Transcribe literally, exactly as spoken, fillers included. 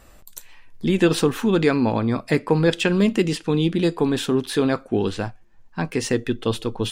L'idrosolfuro di ammonio è commercialmente disponibile come soluzione acquosa, anche se è piuttosto costoso.